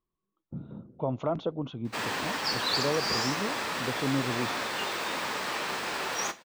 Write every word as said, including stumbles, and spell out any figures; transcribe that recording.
Quan França ha aconseguit tot això, es creia previsible de fer més ajustos.